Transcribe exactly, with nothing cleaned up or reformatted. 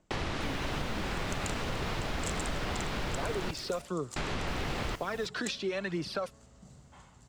Why do we suffer? Why does Christianity suffer?